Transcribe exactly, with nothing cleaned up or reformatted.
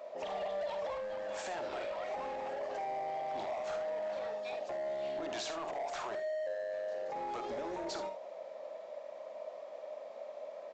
family, love. We deserve all three. But millions of